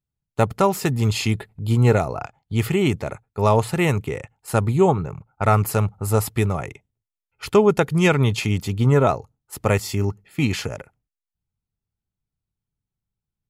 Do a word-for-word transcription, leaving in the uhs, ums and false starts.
Топтался денщик генерала, ефрейтор Клаус Ренке с объемным ранцем за спиной. «Что вы так нервничаете, генерал?» — спросил Фишер.